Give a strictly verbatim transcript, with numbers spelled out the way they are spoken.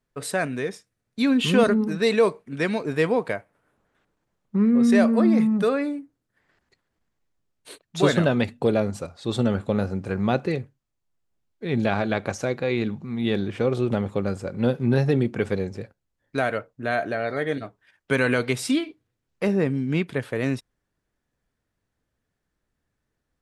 los Andes y un short Mm, de, lo, de, Mo- de Boca. O sea, hoy mm. estoy... Sos Bueno, una mezcolanza, sos una mezcolanza entre el mate, eh, la, la casaca y el, y el short, sos una mezcolanza. No, no es de mi preferencia. claro, la, la verdad que no. Pero lo que sí es de mi preferencia